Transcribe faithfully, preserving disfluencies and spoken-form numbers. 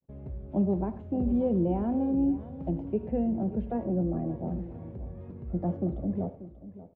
Und so wachsen wir, lernen, entwickeln und gestalten gemeinsam. Und das macht unglaublich, unglaublich.